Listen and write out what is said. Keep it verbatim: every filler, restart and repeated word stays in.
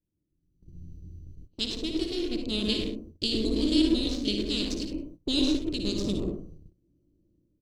হাসপাতালের রেকর্ডে এই মহিলার বয়স লেখা আছে পঁয়ষট্টি বছর।